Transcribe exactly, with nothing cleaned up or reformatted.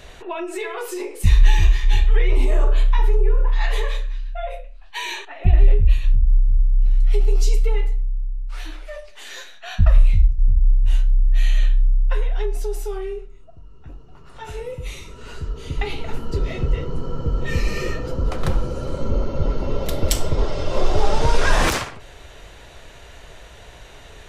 one oh six Rainhill Avenue. I, I, I think she's dead. I, I, I'm so sorry. I, I have to end it.